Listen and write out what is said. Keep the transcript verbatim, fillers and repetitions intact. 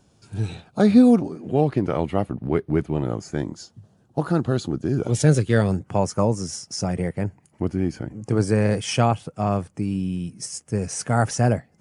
Like, who would walk into Old Trafford with, with one of those things? What kind of person would do that? Well, it sounds like you're on Paul Scholes' side here, Ken. What did he say? There was a shot of the the scarf seller,